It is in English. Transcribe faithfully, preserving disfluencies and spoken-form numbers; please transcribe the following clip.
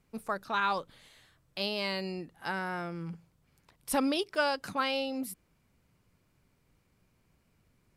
for clout. And um, Tamika claims